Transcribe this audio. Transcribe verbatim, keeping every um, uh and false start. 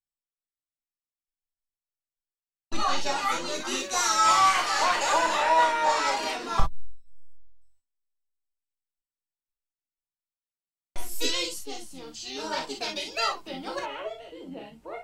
Se esqueceu de um, aqui também não tem um.